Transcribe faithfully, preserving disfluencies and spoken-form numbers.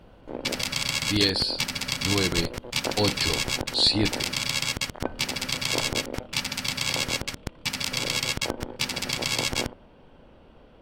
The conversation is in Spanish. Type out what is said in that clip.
diez, nueve, ocho, siete.